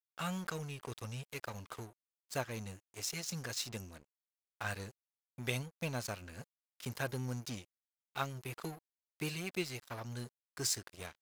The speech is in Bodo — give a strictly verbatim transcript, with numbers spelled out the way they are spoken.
आं गावनि गथ'नि एकाउन्टखौ जागायनो एसे जिंगा सिदोंमोन आरो बेंक मेनेजारनो खिन्थादोंमोन दि आं बेखौ बेले-बेजे खालामनो गोसो गैया।